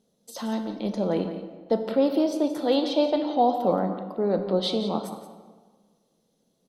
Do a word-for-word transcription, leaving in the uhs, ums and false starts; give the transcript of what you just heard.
time in Italy, the previously clean-shaven hawthorn grew a bushy moss.